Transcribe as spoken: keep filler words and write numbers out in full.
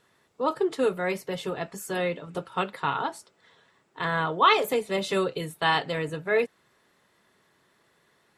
Welcome to a very special episode of the podcast. Uh, why it's so special is that there is a very